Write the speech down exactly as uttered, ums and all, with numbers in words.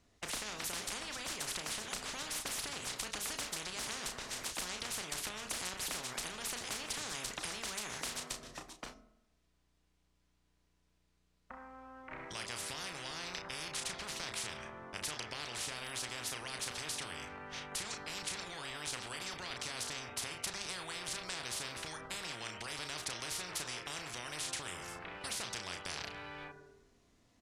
Shows on any radio station across the state with the Civic Media app. Find us in your phone's app store and listen anytime, anywhere. Like a fine wine aged to perfection until the bottle shatters against the rocks of history. Two ancient warriors of radio broadcasting take to the airwaves of Madison for anyone brave enough to listen to the unvarnished truth. Or something like that.